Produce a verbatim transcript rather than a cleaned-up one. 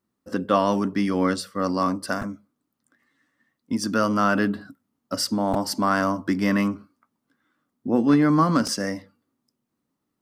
The doll would be yours for a long time. Isabel nodded, a small smile beginning. What will your mama say?